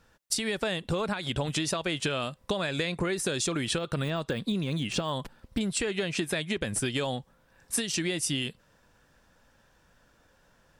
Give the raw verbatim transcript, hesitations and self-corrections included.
七月份 Toyota 已通知消费者，购买 Land Cruiser 休旅车可能要等一年以上，并确认是在日本自用。自十月起